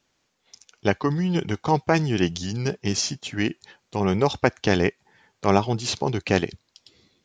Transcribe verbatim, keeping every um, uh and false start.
La commune de Campagne-les-Guines est située dans le Nord-Pas-de-Calais, dans l'arrondissement de Calais.